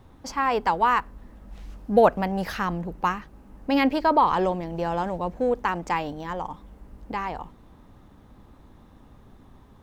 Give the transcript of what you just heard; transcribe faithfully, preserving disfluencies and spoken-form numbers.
ใช่แต่ว่าบทมันมีคำถูกปะไม่งั้นพี่ก็บอกอารมณ์อย่างเดียวแล้วหนูก็พูดตามใจอย่างเงี้ยหรอได้หรอ